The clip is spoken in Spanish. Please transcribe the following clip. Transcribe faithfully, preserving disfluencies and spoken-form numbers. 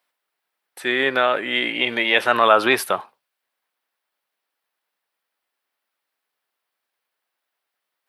Sí, no, y, y, y esa no la has visto.